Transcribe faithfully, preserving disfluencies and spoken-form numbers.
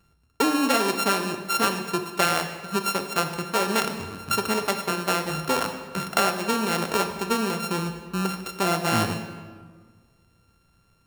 under liksom framtida hushållsformer så kan det faktiskt vara en väg att gå att övervinna eller återvinna sin makt över